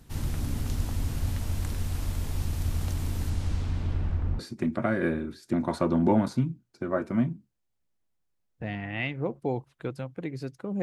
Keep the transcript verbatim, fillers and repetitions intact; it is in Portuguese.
Você tem praia? Você tem um calçadão bom assim? Você vai também? Tem, vou pouco, porque eu tenho preguiça de correr.